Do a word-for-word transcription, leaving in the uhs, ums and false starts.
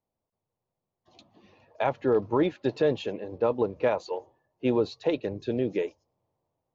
After a brief detention in Dublin Castle, he was taken to Newgate.